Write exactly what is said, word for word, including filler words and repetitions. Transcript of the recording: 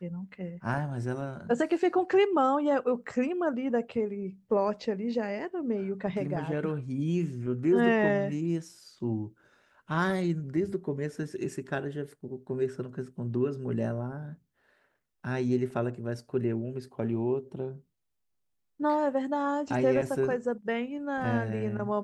Ele não quer. Ah, mas ela... Eu sei que fica um climão, e o clima ali daquele plot ali já era meio carregado. O clima já era horrível, desde é. o começo. Ai, desde o começo esse, esse cara já ficou conversando com, com duas mulheres lá. Aí ele fala que vai escolher uma, escolhe outra. Não, é verdade. Aí Teve essa essa... coisa bem na, ali no